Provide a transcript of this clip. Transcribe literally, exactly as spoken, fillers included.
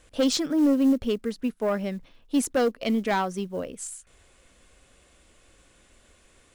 Patiently moving the papers before him, he spoke in a drowsy voice.